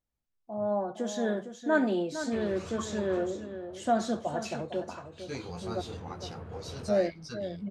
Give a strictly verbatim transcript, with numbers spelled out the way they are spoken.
哦，就是那你是就是算是华侨对吧？对，我算是华侨，我是在对，这里